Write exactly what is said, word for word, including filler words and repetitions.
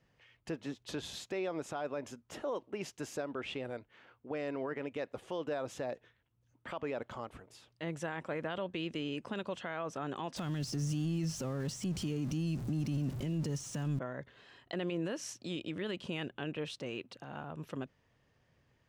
to just to stay on the sidelines until at least December, Shannon, when we're going to get the full data set, probably at a conference. Exactly. That'll be the Clinical Trials on Alzheimer's Disease, or C T A D, meeting in December. And I mean, this, you, you really can't understate um, from a